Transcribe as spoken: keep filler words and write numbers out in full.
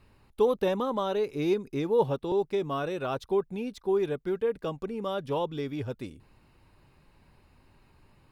તો તેમાં મારે એઇમ એવો હતો કે મારે રાજકોટની જ કોઈ રેપ્યુટેડ કંપનીમાં જોબ લેવી હતી.